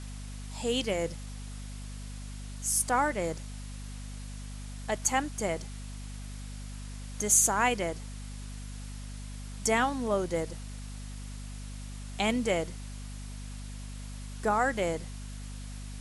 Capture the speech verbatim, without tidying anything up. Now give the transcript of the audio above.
hated, started, attempted, decided, downloaded, ended, guarded,